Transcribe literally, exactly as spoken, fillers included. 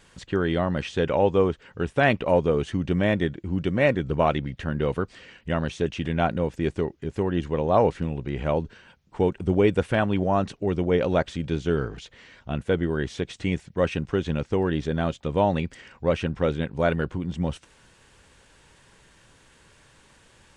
Secretary Yarmush said all those, or thanked all those who demanded who demanded the body be turned over. Yarmush said she did not know if the author- authorities would allow a funeral to be held, quote, the way the family wants or the way Alexei deserves. On February sixteenth, Russian prison authorities announced Navalny, Russian President Vladimir Putin's most